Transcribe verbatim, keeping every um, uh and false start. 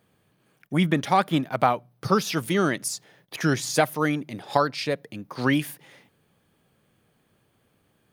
We've been talking about perseverance through suffering and hardship and grief